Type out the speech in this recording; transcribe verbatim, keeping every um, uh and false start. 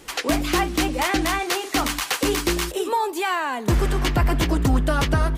وتحقق امانيكم. اي اي مونديال توكو توكو تاكا توكو تو تا تا